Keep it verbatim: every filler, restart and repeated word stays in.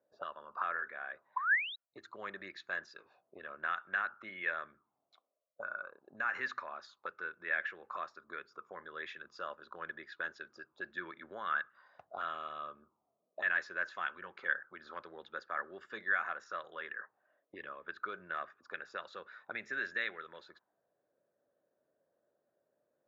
myself, I'm a powder guy. It's going to be expensive, you know, not not the um, uh, not his costs, but the the actual cost of goods. The formulation itself is going to be expensive to to do what you want. Um, and I said, that's fine. We don't care. We just want the world's best powder. We'll figure out how to sell it later. You know, if it's good enough, it's going to sell. So, I mean, to this day, we're the most expensive